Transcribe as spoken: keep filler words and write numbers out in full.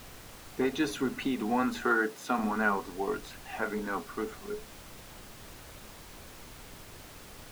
They just repeat once heard someone else's words, having no proof of it.